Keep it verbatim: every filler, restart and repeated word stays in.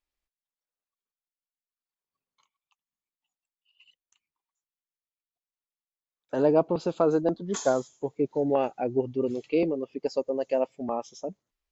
É legal pra você fazer dentro de casa, porque como a, a gordura não queima, não fica soltando aquela fumaça, sabe?